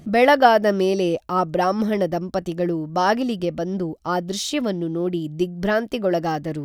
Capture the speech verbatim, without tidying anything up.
ಬೆಳಗಾದ ಮೇಲೆ ಆ ಬ್ರಾಹ್ಮಣ ದಂಪತಿಗಳು ಬಾಗಿಲಿಗೆ ಬಂದು ಆ ದೃಶ್ಯವನ್ನು ನೋಡಿ ದಿಗ್ಭ್ರಾಂತಿಗೊಳಗಾದರು